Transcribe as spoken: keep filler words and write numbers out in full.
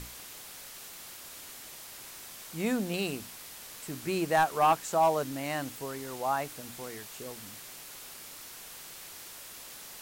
You need to be that rock-solid man for your wife and for your children.